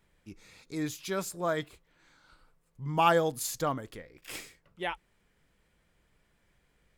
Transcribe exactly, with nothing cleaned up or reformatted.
is just like mild stomach ache. Yeah.